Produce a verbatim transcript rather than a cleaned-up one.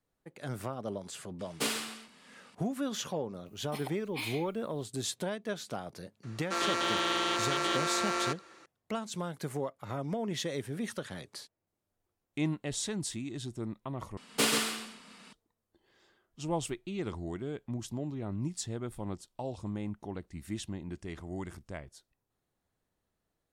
en vaderlandsverband. Hoeveel schoner zou de wereld worden als de strijd der staten, der secten, zelfs der seksen, plaats maakte voor harmonische evenwichtigheid? In essentie is het een anachronisme. Zoals we eerder hoorden, moest Mondriaan niets hebben van het algemeen collectivisme in de tegenwoordige tijd.